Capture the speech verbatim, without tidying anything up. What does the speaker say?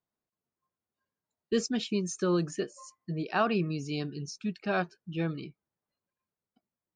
This machine still exists in the Audi Museum in Stuttgart, Germany.